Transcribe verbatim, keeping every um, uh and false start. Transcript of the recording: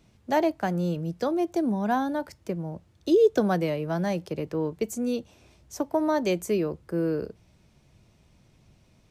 誰かに認めてもらわなくてもいいとまでは言わないけれど、別にそこまで強く